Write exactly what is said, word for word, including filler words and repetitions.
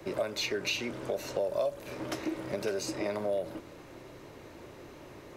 The untiered sheep will flow up into this animal